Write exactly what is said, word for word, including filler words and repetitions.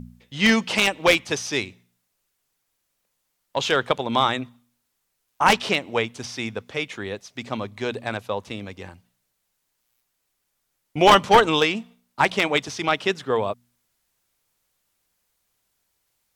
you can't wait to see? I'll share a couple of mine. I can't wait to see the Patriots become a good N F L team again. More importantly, I can't wait to see my kids grow up.